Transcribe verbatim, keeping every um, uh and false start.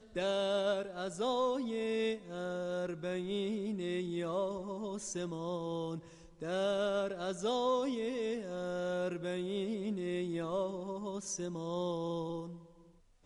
در ازای اربعین آسمان، در ازای اربعین آسمان.